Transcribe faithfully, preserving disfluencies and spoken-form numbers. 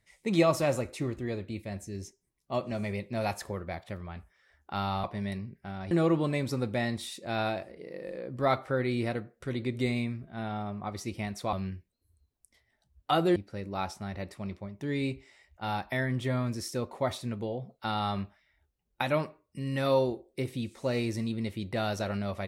I think he also has like two or three other defenses. Oh, no, maybe. No, that's quarterback. Never mind. Uh, him in. Uh, notable names on the bench. Uh, Brock Purdy had a pretty good game. Um, obviously can't swap him. Other he played last night had twenty point three. Uh, Aaron Jones is still questionable. Um, I don't know if he plays, and even if he does, I don't know if I